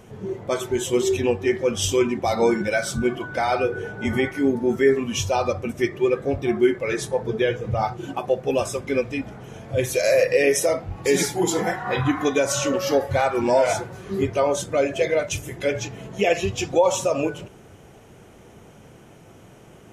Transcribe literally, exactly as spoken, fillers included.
para as pessoas que não têm condições de pagar o ingresso muito caro e ver que o governo do estado, a prefeitura, contribui para isso, para poder ajudar a população que não tem essa, essa, esse, né? de poder assistir um show caro nosso. É. Então isso para a gente é gratificante e a gente gosta muito.